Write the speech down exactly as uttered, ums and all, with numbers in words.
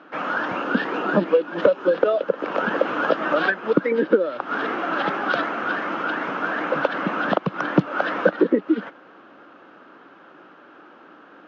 Sampai pusat cok. Sampai puting semua.